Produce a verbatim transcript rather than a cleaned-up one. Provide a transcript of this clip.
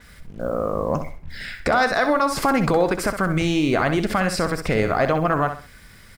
No. Guys, everyone else is finding gold except for me. I need to find a surface cave. I don't want to run...